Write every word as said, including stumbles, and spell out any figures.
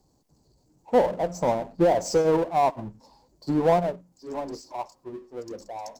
Cool, excellent. Yeah, so um, do you want to do you want to just talk briefly about